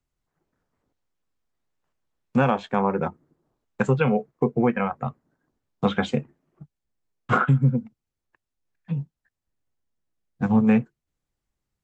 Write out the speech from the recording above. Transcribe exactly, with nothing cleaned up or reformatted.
なら鹿丸だ。え、そっちもこ覚えてなかった？もしかして。なるほどね。